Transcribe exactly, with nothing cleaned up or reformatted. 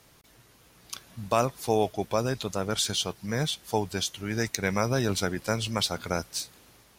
Balkh fou ocupada i tot haver-se sotmès fou destruïda i cremada i els habitants massacrats.